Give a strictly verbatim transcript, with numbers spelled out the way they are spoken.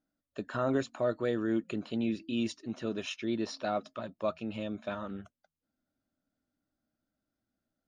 The Congress Parkway route continues east until the street is stopped by Buckingham Fountain.